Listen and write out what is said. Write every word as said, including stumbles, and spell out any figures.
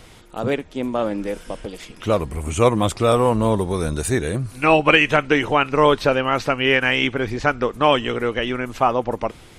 a ver quién va a vender papel higiénico. Claro, profesor, más claro no lo pueden decir, ¿eh? No, hombre, y tanto, y Juan Roch además también ahí precisando. No, yo creo que hay un enfado por parte